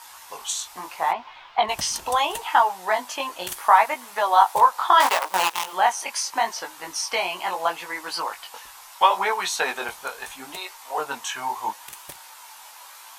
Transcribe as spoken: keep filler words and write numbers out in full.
loose. Okay. And explain how renting a private villa or condo may be less expensive than staying at a luxury resort. Well, we always say that if, if you need more than two who